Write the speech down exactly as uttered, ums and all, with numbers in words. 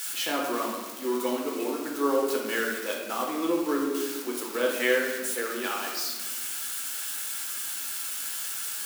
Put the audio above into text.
chaperone, you were going to order the girl to marry that knobby little brute with the red hair and fairy eyes.